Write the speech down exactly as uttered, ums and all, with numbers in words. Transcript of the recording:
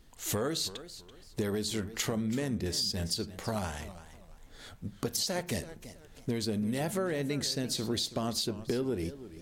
First, there is a tremendous sense of pride. But second, there's a never-ending sense of responsibility